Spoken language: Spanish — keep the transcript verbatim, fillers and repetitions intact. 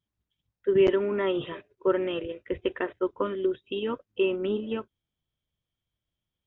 Tuvieron una hija, Cornelia, que se casó con Lucio Emilio Ptolomeo.